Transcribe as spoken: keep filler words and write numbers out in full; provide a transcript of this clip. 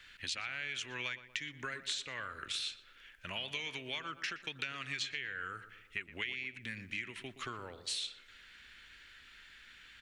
His eyes were like two bright stars, and although the water trickled down his hair, it waved in beautiful curls.